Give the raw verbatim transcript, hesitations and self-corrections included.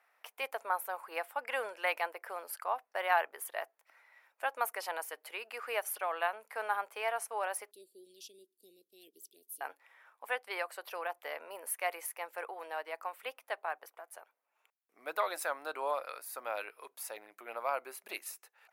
viktigt att man som chef har grundläggande kunskaper i arbetsrätt för att man ska känna sig trygg i chefsrollen, kunna hantera svåra situationer som uppkommer på arbetsplatsen och för att vi också tror att det minskar risken för onödiga konflikter på arbetsplatsen. Med dagens ämne då, som är uppsägning på grund av arbetsbrist,